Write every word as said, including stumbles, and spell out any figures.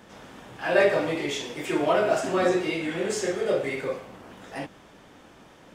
And like communication, if you want to customize a cake, you need to sit with a baker.